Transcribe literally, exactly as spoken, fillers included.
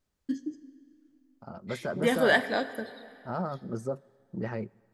آه، بس بس بياخد اكل اكتر. اه بالظبط، دي حقيقة.